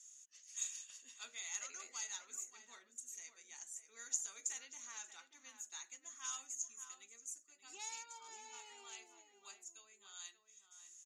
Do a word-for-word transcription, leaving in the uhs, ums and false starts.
Okay, I don't Anyways, know why that was important to say, but yes, we're so excited to have Doctor Vince back in the house. He's going to give us a quick update, tell me about your life, what's going on.